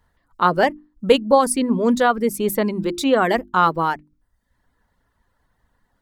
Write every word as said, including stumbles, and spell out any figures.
அவர் big பாஸின் மூன்றாவது சீசனின் வெற்றியாளர் ஆவார்.